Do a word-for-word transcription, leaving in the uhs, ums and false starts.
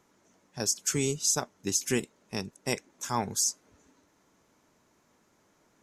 Has three sub-districts and eight towns.